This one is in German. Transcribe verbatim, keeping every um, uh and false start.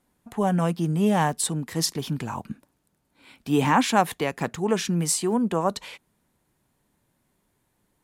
Papua-Neuguinea zum christlichen Glauben. Die Herrschaft der katholischen Mission dort